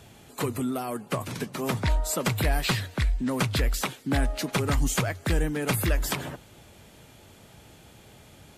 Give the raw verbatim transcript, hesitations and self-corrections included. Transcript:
कोई बुलाओ डॉक्टर को, सब कैश नो चेक्स, मैं चुप रहूं स्वैग करे मेरा फ्लेक्स।